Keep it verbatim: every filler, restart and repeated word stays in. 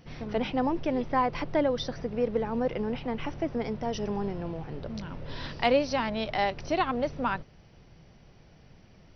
فنحن ممكن نساعد حتى لو الشخص كبير بالعمر انه نحن نحفز من انتاج هرمون النمو عنده. نعم. أريج يعني كثير عم نسمع